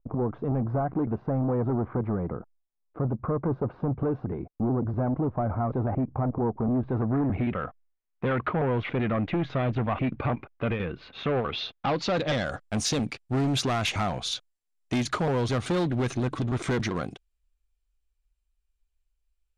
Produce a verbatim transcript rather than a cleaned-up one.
It works in exactly the same way as a refrigerator. For the purpose of simplicity, we'll exemplify how does a heat pump work when used as a room heater. There are coils fitted on two sides of a heat pump, that is, source, outside air, and sink, room slash house. These coils are filled with liquid refrigerant.